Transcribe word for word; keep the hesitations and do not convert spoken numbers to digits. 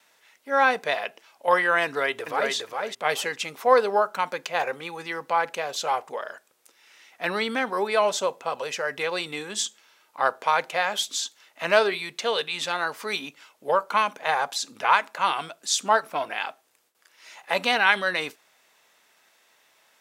your iPad, or your Android device, Android device by searching for the WorkComp Academy with your podcast software. And remember, we also publish our daily news, our podcasts, and other utilities on our free work comp apps dot com smartphone app. Again, I'm Renee.